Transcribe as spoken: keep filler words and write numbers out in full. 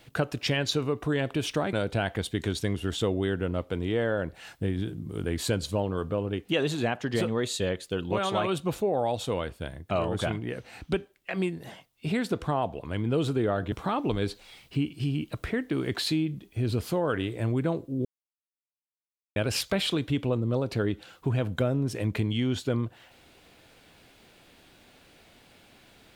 cut the chance of a preemptive strike to attack us because things were so weird and up in the air, and they they sense vulnerability. Yeah, this is after January sixth. There looks well, no, like... it was before also, I think. Oh, okay. Some, yeah. But, I mean, here's the problem. I mean, those are the arguments. The problem is he, he appeared to exceed his authority, and we don't want that, especially people in the military who have guns and can use them.